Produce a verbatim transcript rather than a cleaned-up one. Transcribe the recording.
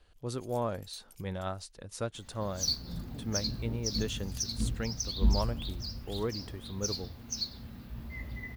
Was it wise, men asked, at such a time, to make any addition to the strength of a monarchy already too formidable?